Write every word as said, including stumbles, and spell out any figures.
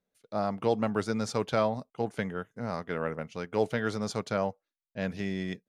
um, gold members in this hotel. Goldfinger. Oh, I'll get it right eventually. Goldfinger's in this hotel, and he